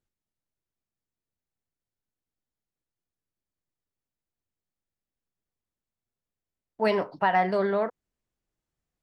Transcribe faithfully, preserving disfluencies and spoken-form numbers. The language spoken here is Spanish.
Bueno, para el dolor